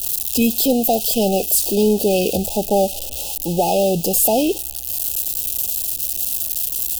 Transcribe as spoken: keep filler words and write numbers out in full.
Deakin Volcanics green, gray, and purple rhyodacite.